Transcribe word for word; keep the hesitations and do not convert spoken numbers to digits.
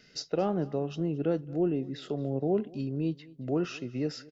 Страны должны играть более весомую роль и иметь больший вес